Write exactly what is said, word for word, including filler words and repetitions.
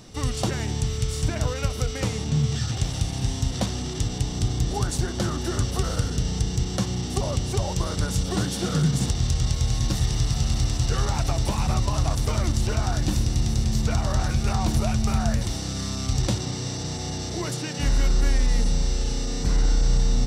Food chain staring up at me. Wishing you could be the dominant species. You're at the bottom of the food chain, staring up at me. Wishing you could be